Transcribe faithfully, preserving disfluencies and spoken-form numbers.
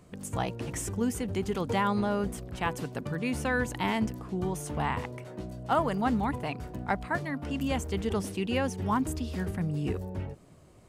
It's like exclusive digital downloads, chats with the producers, and cool swag. Oh, and one more thing. Our partner P B S Digital Studios wants to hear from you.